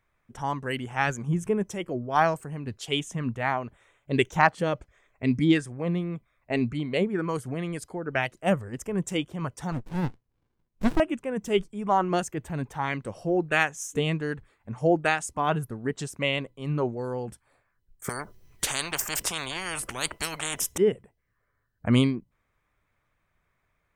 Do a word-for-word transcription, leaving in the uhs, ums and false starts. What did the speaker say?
Tom Brady has, and he's going to take a while for him to chase him down and to catch up and be as winning and be maybe the most winningest quarterback ever. It's going to take him a ton of time. Just like it's going to take Elon Musk a ton of time to hold that standard and hold that spot as the richest man in the world for ten to fifteen years like Bill Gates did. I mean,